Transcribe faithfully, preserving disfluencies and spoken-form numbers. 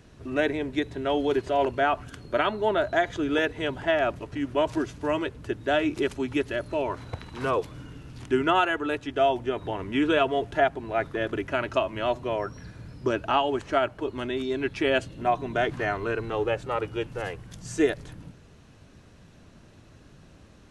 let him get to know what it's all about. But I'm going to actually let him have a few bumpers from it today if we get that far. No, do not ever let your dog jump on them. Usually I won't tap them like that, but it kind of caught me off guard. But I always try to put my knee in their chest, knock them back down, let them know that's not a good thing. Sit.